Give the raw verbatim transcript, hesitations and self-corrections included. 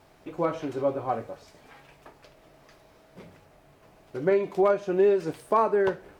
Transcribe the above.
questions about the Holocaust. The main question is, if Father